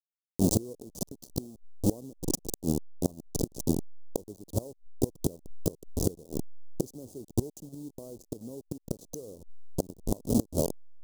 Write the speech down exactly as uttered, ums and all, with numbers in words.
zero eight six two, one eight two, one six two or visit health dot gov dot z a. This message brought to you by Sanofi Pasteur and the Department of Health.